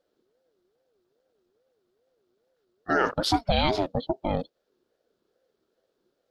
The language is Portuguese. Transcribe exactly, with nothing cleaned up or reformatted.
Ah, com certeza, com certeza.